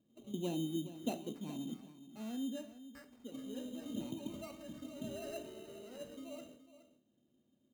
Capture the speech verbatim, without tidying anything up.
when you set the cannon. And activate the